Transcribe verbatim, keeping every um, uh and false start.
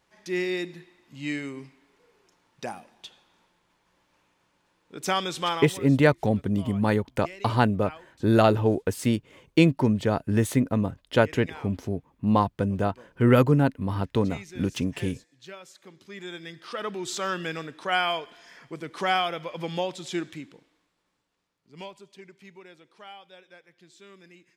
did you doubt? East India Company gi mayokta ahanba lalhou asi ingkumja lising ama chatret humfu mapanda Raghunath Mahatona luchingki. Just completed an incredible sermon on the crowd with a crowd of, of a multitude of people. There's a multitude of people. There's a crowd that, that consumed, and he